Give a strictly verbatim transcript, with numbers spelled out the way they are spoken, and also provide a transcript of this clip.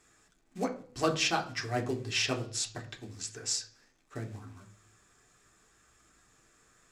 "What bloodshot, draggled, disheveled spectacle is this?" cried Mortimer.